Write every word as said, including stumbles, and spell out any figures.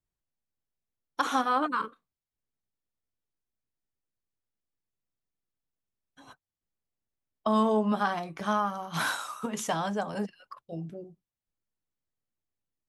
啊，Oh my god！我想想我就觉得恐怖。